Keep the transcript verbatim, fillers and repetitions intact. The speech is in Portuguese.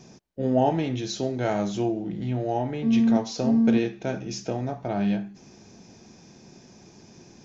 Um homem de sunga azul e um homem de calção preta estão na praia.